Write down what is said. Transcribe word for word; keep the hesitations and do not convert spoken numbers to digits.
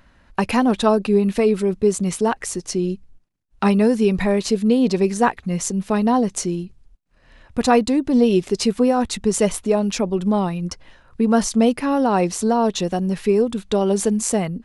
I cannot argue in favor of business laxity. I know the imperative need of exactness and finality. But I do believe that if we are to possess the untroubled mind, we must make our lives larger than the field of dollars and cents.